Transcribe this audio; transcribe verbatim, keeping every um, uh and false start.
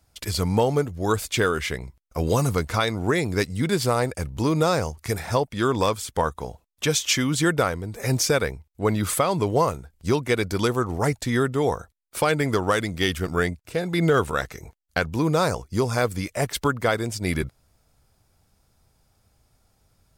is a moment worth cherishing. A one-of-a-kind ring that you design at Blue Nile can help your love sparkle. Just choose your diamond and setting. When you've found the one, you'll get it delivered right to your door. Finding the right engagement ring can be nerve-wracking. At Blue Nile, you'll have the expert guidance needed.